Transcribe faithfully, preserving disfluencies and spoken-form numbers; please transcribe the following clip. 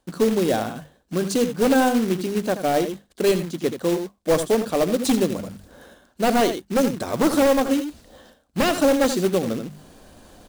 खौ मैया मोनसे गोनां मिटिंनि थाखाय ट्रेन टिकेटखौ पस्टपन खालामनो थिनदोंमोन नाथाय नों दाबो खालामाखै मा खालामगासिनो दं नों